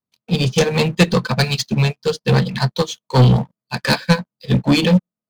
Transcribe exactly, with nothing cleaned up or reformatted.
Inicialmente tocaban instrumentos de vallenatos como la caja, el güiro